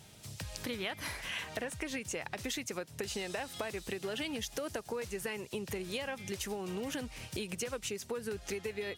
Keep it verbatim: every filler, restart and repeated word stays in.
Привет. Расскажите, опишите, вот точнее, да, в паре предложений, что такое дизайн интерьеров, для чего он нужен и где вообще используют три дэ